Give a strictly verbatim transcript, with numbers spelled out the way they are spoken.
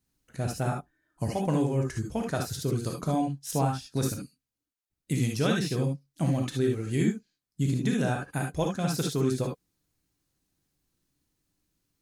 podcast app or hop on over to podcasterstories.com slash listen. If you enjoy the show and want to leave a review, you can do that at podcasterstories dot com.